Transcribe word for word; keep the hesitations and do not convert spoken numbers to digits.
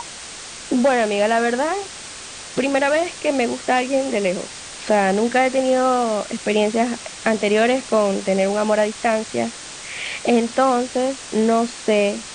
Bueno, amiga, la verdad, primera vez que me gusta alguien de lejos. O sea, nunca he tenido experiencias anteriores con tener un amor a distancia. Entonces, no sé.